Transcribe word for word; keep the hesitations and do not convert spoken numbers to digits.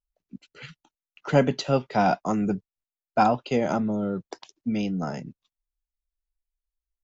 Khrebetovka on the Baikal-Amur main line.